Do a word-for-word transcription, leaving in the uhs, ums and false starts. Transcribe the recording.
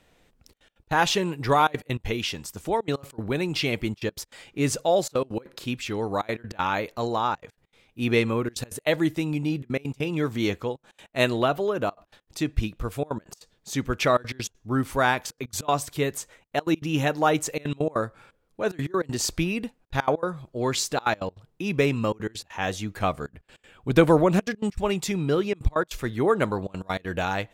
Passion, drive, and patience. The formula for winning championships is also what keeps your ride or die alive. eBay Motors has everything you need to maintain your vehicle and level it up to peak performance. Superchargers, roof racks, exhaust kits, L E D headlights, and more. Whether you're into speed, power, or style, eBay Motors has you covered. With over one hundred twenty-two million parts for your number one ride or die,